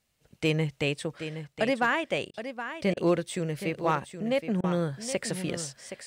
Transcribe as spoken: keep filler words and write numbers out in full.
denne dato. Denne dato. Og det var i dag, og det var i dag den otteogtyvende februar nitten seksogfirs.